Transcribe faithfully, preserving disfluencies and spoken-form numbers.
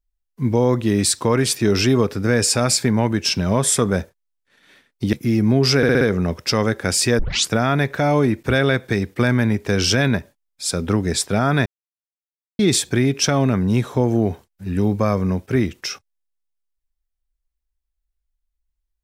Bog je iskoristio život dve sasvim obične osobe i muževnog čoveka s jedne strane, kao i prelepe i plemenite žene sa druge strane, i ispričao nam njihovu ljubavnu priču.